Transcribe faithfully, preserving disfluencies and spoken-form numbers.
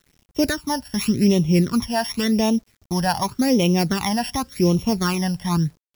so dass man zwischen ihnen hin und her schlendern oder auch mal länger bei einer Station verweilen kann.